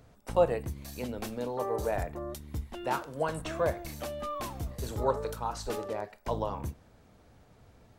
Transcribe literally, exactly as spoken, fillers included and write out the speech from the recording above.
put it in the middle of a red. That one trick is worth the cost of the deck alone.